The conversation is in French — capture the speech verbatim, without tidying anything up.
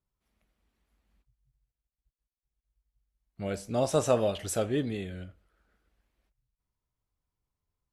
Ouais, c'est- non, ça, ça va, je le savais, mais... euh,